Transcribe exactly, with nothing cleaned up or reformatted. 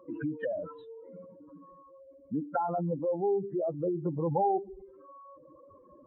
teachers. Nityananda Prabhu, Sri Advaita Prabhu,